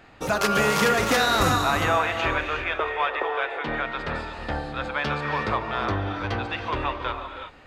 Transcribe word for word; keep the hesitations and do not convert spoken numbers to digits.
Suddenly here I come. Ah, ja, ich, wenn du hier nochmal die Hook einfügen könntest, dass, dass wenn das cool kommt, ne? Wenn das nicht cool kommt, dann